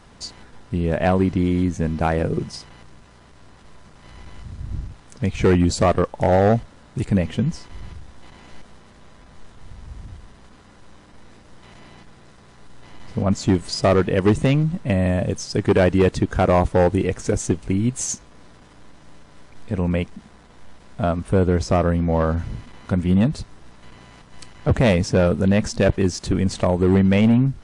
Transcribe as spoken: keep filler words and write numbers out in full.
the uh, L E Ds and diodes. Make sure you solder all the connections. So once you've soldered everything, uh, it's a good idea to cut off all the excessive leads. It'll make um, further soldering more convenient. Okay, so the next step is to install the remaining